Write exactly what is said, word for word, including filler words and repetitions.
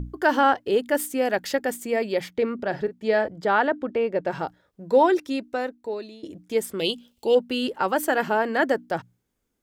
पादुकः एकस्य रक्षकस्य यष्टिं प्रहृत्य जालपुटे गतः, गोल् कीपर् कोली इत्यस्मै कोपि अवसरः न दत्तः।